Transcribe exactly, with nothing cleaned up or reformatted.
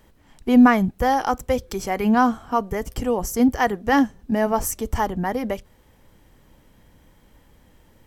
Vi mente at bekkekjerringa hadde et kråsynt erbe med å vaske termer i bekk.